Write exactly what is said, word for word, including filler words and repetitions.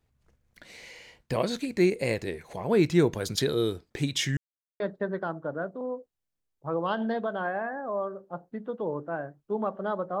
Der er også sket det, at Huawei de har jo præsenteret P tyve. अच्छे से काम कर रहा है तो भगवान ने बनाया है और अस्तित्व तो होता है तुम अपना बताओ